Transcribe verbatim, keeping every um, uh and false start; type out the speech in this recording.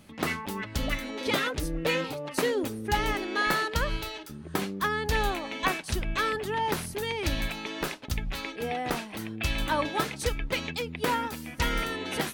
Can't be too flat, mama. I know how to undress me. Yeah, I want to be your fantasy.